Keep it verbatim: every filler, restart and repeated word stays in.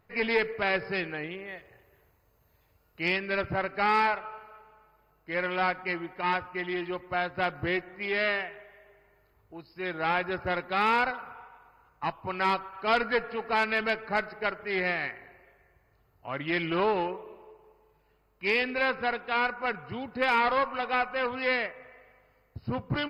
के लिए पैसे नहीं है। केंद्र सरकार केरला के विकास के लिए जो पैसा भेजती है उससे राज्य सरकार अपना कर्ज चुकाने में खर्च करती है। और ये लोग केंद्र सरकार पर झूठे आरोप लगाते हुए सुप्रीम